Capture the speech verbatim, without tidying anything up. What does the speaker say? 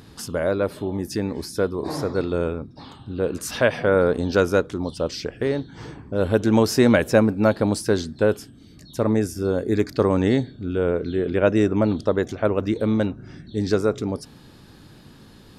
سبعة آلاف ومئتين أستاذ وأستاذة لتصحيح إنجازات المترشحين. هذا الموسم اعتمدنا كمستجدات ترميز إلكتروني اللي غادي يضمن بطبيعة الحال وغادي يأمن إنجازات المترشحين.